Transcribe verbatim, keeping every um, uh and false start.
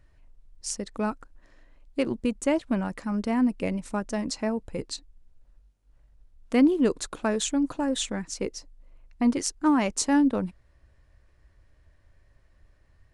said Gluck. "It'll be dead when I come down again if I don't help it." Then he looked closer and closer at it, and its eye turned on him.